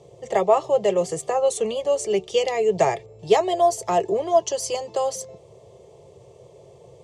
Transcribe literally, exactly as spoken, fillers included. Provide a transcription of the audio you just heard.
El trabajo de los Estados Unidos le quiere ayudar. Llámenos al uno ochocientos